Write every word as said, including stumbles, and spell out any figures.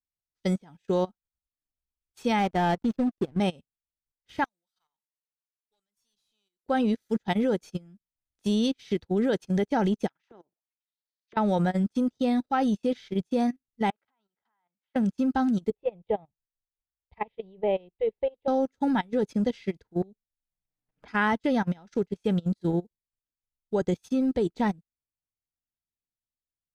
分享说：亲爱的弟兄姐妹，上午好，我们继续关于福传热情及使徒热情的教理讲授。让我们今天花一些时间来看一看圣金邦尼的见证。他是一位对非洲充满热情的使徒。他这样描述这些民族：我的心被占据。